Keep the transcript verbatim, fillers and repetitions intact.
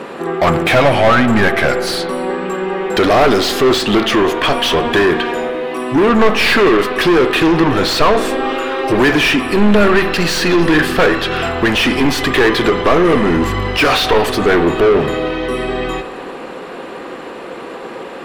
on Kalahari meerkats. Delilah's first litter of pups are dead. We're not sure if Cleo killed them herself, or whether she indirectly sealed their fate when she instigated a burrow move just after they were born.